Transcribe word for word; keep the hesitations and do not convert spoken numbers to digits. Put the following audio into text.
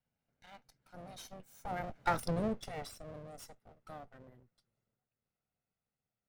at Commission Form of New Jersey Municipal Government.